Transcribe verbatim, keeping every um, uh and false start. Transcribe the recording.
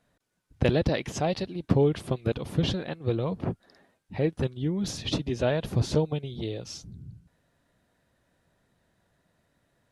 The letter excitedly pulled from that official envelope held the news she desired for so many years.